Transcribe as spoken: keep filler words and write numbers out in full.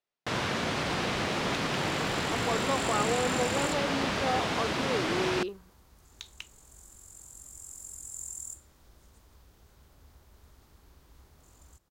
Ọ̀pọ̀lọpọ̀ àwọn ọmọ wẹ́wẹ́ ń kọ́ ọdún èwe.